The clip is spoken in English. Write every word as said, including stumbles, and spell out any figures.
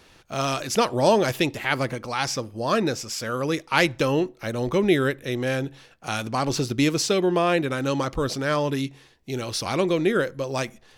Uh, it's not wrong, I think, to have like a glass of wine necessarily. I don't. I don't go near it. Amen. Uh, the Bible says to be of a sober mind, and I know my personality, you know, so I don't go near it. But like